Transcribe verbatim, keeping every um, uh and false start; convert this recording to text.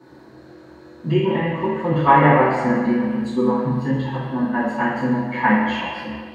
Gegen eine Gruppe von drei Erwachsenen, die im Bus bewaffnet sind, hat man als Einzelner keine Chance.